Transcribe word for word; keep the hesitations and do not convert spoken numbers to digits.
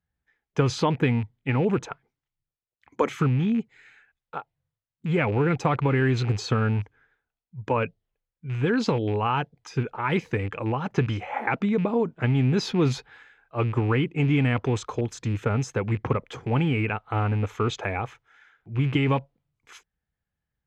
does something in overtime. But for me, uh, yeah, we're going to talk about areas of concern, but there's a lot to, I think, a lot to be happy about. I mean, this was a great Indianapolis Colts defense that we put up twenty-eight on in the first half. We gave up